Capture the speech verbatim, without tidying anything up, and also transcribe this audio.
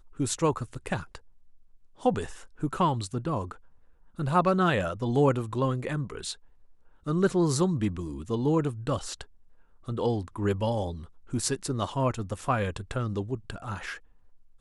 who stroketh the cat, Hobbith, who calms the dog, and Habaniah, the lord of glowing embers, and little Zumbiboo, the lord of dust, and old Gribawn, who sits in the heart of the fire to turn the wood to ash,